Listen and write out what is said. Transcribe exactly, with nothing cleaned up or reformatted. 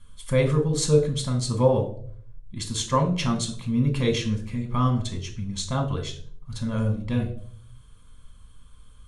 Favourable circumstance of all is the strong chance of communication with Cape Armitage being established at an early date.